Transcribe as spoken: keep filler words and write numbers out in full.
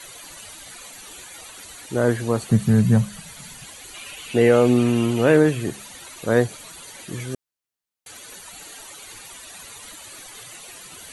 Là, je vois ce que tu veux dire. Mais euh, ouais, ouais, je... ouais. Je...